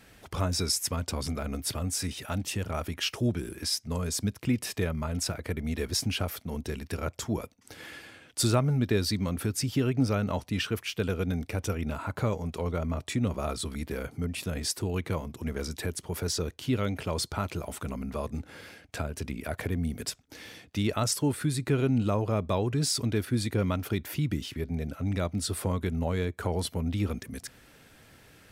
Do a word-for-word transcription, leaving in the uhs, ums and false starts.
Preises zweitausendeinundzwanzig. Antje Ravik-Strubel ist neues Mitglied der Mainzer Akademie der Wissenschaften und der Literatur. Zusammen mit der siebenundvierzigjährigen seien auch die Schriftstellerinnen Katharina Hacker und Olga Martynova sowie der Münchner Historiker und Universitätsprofessor Kieran Klaus Patel aufgenommen worden, teilte die Akademie mit. Die Astrophysikerin Laura Baudis und der Physiker Manfred Fiebig werden den Angaben zufolge neue Korrespondierende mit.